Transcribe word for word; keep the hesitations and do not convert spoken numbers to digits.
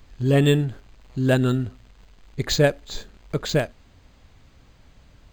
Lenin, Lennon, accept, accept.